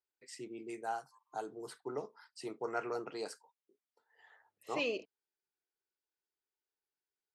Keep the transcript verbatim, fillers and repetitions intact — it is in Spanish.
flexibilidad al músculo sin ponerlo en riesgo, ¿no? Sí.